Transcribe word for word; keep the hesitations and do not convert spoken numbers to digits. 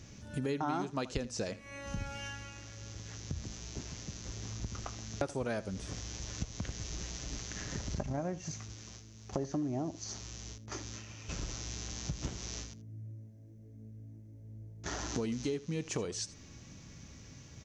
Je made huh? me use my kensei. That's what happened. I'd rather just play something else. Well, you gave me a choice.